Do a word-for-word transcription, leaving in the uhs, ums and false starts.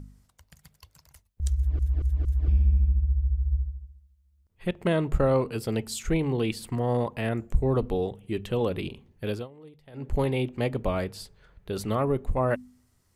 Hitman Pro is an extremely small and portable utility. It is only ten point eight megabytes, does not require